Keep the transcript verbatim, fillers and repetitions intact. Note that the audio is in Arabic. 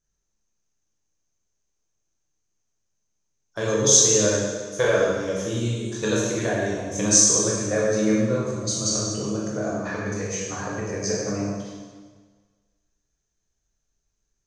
ايوه، بص، هي فعلا هي في اختلاف كبير عليها. يعني في ناس تقول لك اللعبه دي جامده، وفي ناس مثلا تقول لك لا انا ما حبيتهاش، انا حبيت اجزاء تانية اكتر.